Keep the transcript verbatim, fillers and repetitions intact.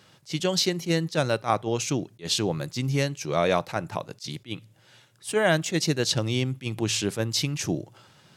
其中先天占了大多数，也是我们今天主要要探讨的疾病。虽然确切的成因并不十分清楚，